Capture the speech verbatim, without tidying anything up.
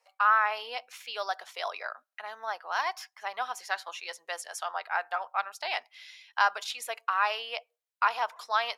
I feel like a failure. And I'm like, what? Because I know how successful she is in business. So I'm like, I don't understand. Uh, but she's like, I I have client